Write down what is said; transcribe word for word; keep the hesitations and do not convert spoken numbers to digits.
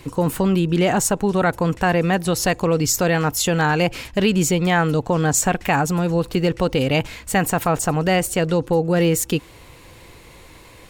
Inconfondibile, ha saputo raccontare mezzo secolo di storia nazionale, ridisegnando con sarcasmo i volti del potere, senza falsa modestia, dopo Guareschi.